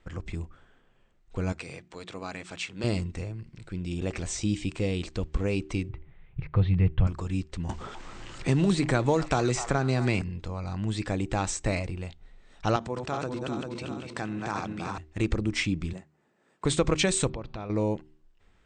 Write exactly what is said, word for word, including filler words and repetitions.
per lo più, quella che puoi trovare facilmente, quindi le classifiche, il top rated, il cosiddetto algoritmo. È musica volta all'estraneamento, alla musicalità sterile, alla portata di tutti, cantabile, riproducibile. Questo processo porta allo